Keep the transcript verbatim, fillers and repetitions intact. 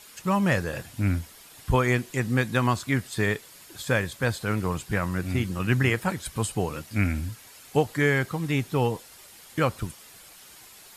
ska ha med där. Mm. På en, ett, där man ska utse Sveriges bästa ungdomsprogram med mm. tiden. Och det blev faktiskt På spåret. Mm. Och eh, kom dit då. Jag tog